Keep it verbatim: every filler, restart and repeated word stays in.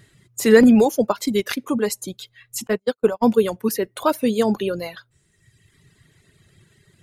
Ces animaux font partie des triploblastiques, c'est-à-dire que leur embryon possède trois feuillets embryonnaires.